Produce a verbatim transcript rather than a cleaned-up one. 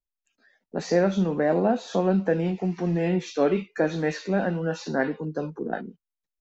Les seves novel·les solen tenir un component històric que es mescla en un escenari contemporani.